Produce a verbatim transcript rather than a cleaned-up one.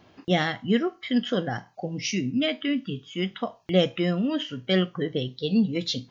야 유럽 춘초라 공슈 내들 디주토 레드 무수 될 괴백인 유칭